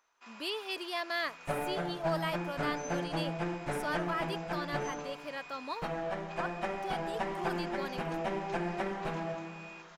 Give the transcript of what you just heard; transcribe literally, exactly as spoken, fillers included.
बे एरियामा सिइओलाई प्रदान गरिने सर्वाधिक तनखा देखेर त म अत्यधिक क्रोधित बनेको।